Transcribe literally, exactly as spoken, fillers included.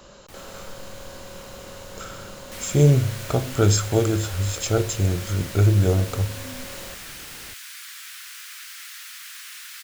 фильм как происходит зачатие ребенка